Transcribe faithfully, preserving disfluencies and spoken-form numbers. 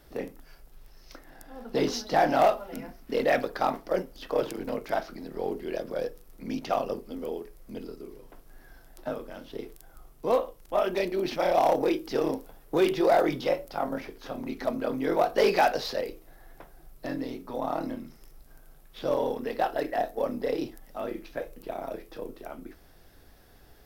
thing. Oh, the they stand up, funny, they'd have a conference. Of course, there was no traffic in the road. You'd have a meet all out in the road, middle of the road. And we're going to say, well, what I'm going to do is I'll wait till, wait till Harry Jet, Tom or somebody come down here, what they got to say. And they go on, and so they got like that one day. I expect, I told John before.